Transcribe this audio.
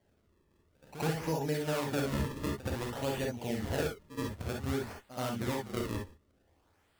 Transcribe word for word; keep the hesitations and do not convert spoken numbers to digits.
Conformément au troisième congrès, il propose un bloc